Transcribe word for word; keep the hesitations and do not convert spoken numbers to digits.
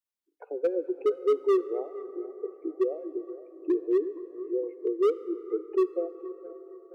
Il travaille avec Algora, Portugal, Piquet, Georges Bauer et Paul Thépa.